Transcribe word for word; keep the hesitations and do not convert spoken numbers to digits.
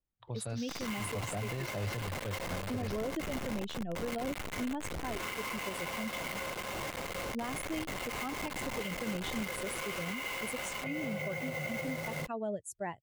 cosas importantes a veces les cuesta. In a world of information overload, we must fight for people's attention. Lastly, the context of the information exists within is extremely important and can affect how well it spreads.